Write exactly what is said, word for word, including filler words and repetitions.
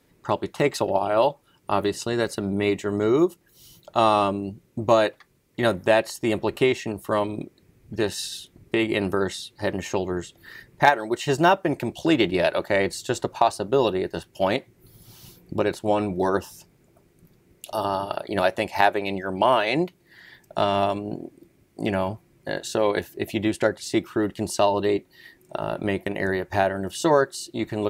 Probably takes a while. Obviously, that's a major move. Um, but, you know, that's the implication from this big inverse head and shoulders pattern, which has not been completed yet, okay? It's just a possibility at this point, but it's one worth, uh, you know, I think having in your mind, um, you know, so if, if you do start to see crude consolidate, uh, make an area pattern of sorts, you can look